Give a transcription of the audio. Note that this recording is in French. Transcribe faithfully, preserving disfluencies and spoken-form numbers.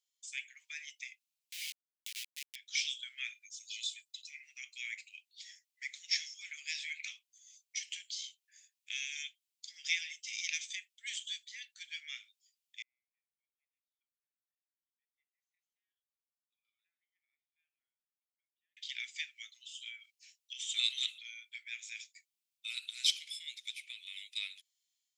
sa globalité. Quelque chose de mal, ça, je suis totalement d'accord avec toi. Mais quand tu vois le résultat, tu te dis euh, qu'en réalité, il a fait plus de bien que de mal. Et qu'il a fait moi, dans ce, dans ce monde de, de Berserk. Ah, ah, je comprends de quoi tu parles vraiment pas.